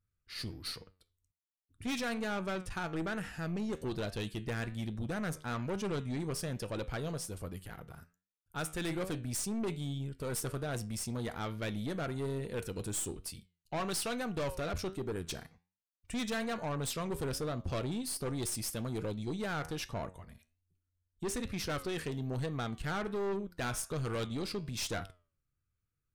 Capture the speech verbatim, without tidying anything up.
شروع شد. توی جنگ اول تقریبا همه قدرتایی که درگیر بودن از امواج رادیویی واسه انتقال پیام استفاده کردن. از تلگراف بیسیم بگیر تا استفاده از بیسیمای اولیه برای ارتباط صوتی. آرمسترانگ هم داوطلب شد که بره جنگ. توی جنگ هم آرمسترانگ رو فرستادن پاریس تا روی سیستمای رادیویی ارتش کار کنه. یه سری پیشرفت‌های خیلی مهمم کرد و دستگاه رادیوشو بیشتر